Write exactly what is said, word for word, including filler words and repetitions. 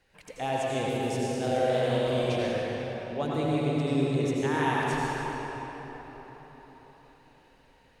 As if this is another N L P trick. One thing you can do is act